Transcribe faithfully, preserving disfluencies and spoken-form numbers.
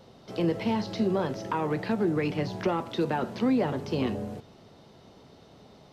In the past two months, our recovery rate has dropped to about three out of ten.